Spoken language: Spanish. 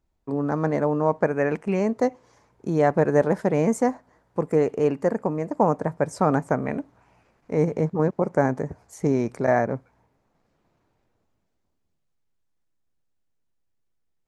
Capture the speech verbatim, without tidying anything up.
De alguna manera uno va a perder el cliente y a perder referencias porque él te recomienda con otras personas también, ¿no? Es, es muy importante. Sí, claro.